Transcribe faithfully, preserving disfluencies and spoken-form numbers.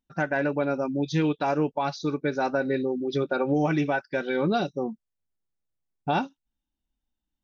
था, डायलॉग बना था, मुझे उतारो, पांच सौ रुपए ज्यादा ले लो, मुझे उतारो, वो वाली बात कर रहे हो ना तो? हाँ।